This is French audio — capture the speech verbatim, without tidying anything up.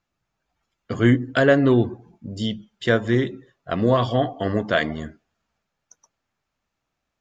Rue Alano di Piave à Moirans-en-Montagne